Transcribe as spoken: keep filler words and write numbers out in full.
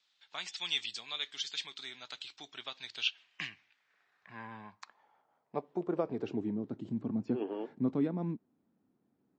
Państwo nie widzą, no ale jak już jesteśmy tutaj na takich półprywatnych też... No półprywatnie też mówimy o takich informacjach. Mhm. No to ja mam